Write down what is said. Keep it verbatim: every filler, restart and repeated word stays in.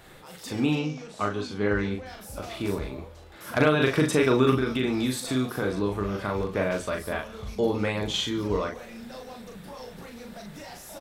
to me, are just very appealing. I know that it could take a little bit of getting used to, because loafers are kind of looked at as like that old man shoe, or like